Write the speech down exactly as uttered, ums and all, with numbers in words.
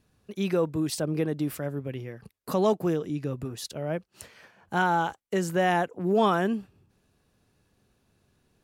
ego boost I'm going to do for everybody here. Colloquial ego boost, all right? Uh, is that, one,